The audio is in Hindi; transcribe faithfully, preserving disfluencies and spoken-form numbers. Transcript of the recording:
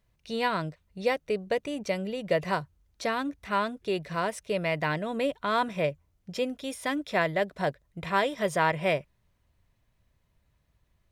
किआंग या तिब्बती जंगली गधा, चांगथांग के घास के मैदानों में आम है, जिनकी संख्या लगभग ढाई हजार है।